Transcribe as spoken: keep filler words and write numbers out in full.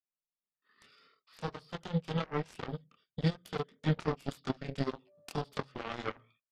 For the second generation, YouTube introduced the video Toaster Flyer.